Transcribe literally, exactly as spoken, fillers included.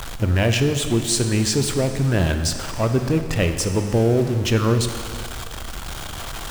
The measures which Sunesis recommends are the dictates of a bold and generous